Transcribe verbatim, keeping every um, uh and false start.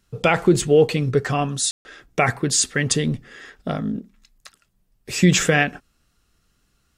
Backwards walking becomes backwards sprinting. Um, huge fan.